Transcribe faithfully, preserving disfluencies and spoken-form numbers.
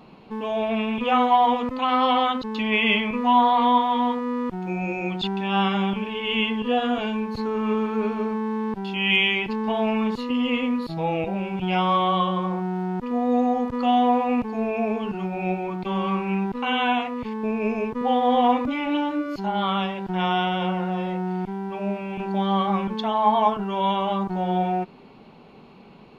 荣耀大君王，主权力仁慈，举同心颂扬，主亘古如盾牌，护我免灾害，荣光照若公。